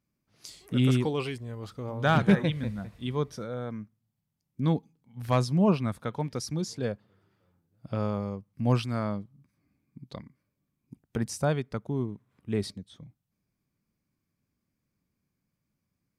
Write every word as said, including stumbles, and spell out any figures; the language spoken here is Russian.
Это и... школа жизни, я бы сказал. Да, да, именно. И вот, э, ну, возможно, в каком-то смысле э, можно там, представить такую лестницу.